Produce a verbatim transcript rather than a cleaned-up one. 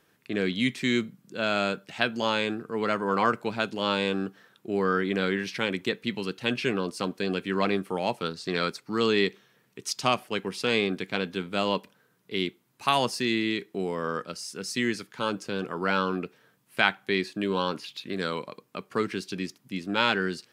you know, YouTube uh, headline or whatever, or an article headline, or, you know, you're just trying to get people's attention on something, like you're running for office, you know, it's really, it's tough, like we're saying, to kind of develop a policy or a, a series of content around fact-based, nuanced, you know, approaches to these these matters